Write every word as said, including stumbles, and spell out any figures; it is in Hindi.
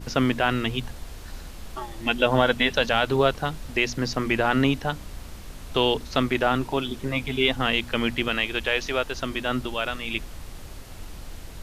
संविधान नहीं था, मतलब हमारा देश आज़ाद हुआ था, देश में संविधान नहीं था, तो संविधान को लिखने के लिए हाँ एक कमेटी बनाएगी, तो जाहिर सी बात है संविधान दोबारा नहीं लिख